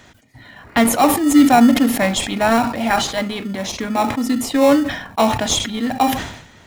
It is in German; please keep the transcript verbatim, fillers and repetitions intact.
Als offensiver Mittelfeldspieler beherrscht er neben der Stürmerposition auch das Spiel auf